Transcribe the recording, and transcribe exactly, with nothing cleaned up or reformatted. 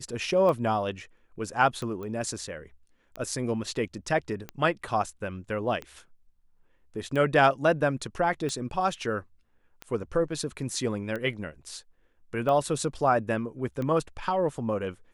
a show of knowledge was absolutely necessary. A single mistake detected might cost them their life. This no doubt led them to practice imposture for the purpose of concealing their ignorance, but it also supplied them with the most powerful motive